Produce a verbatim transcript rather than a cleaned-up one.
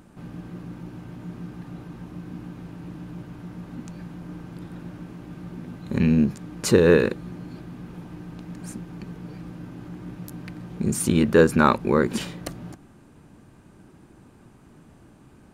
And to you can see it does not work.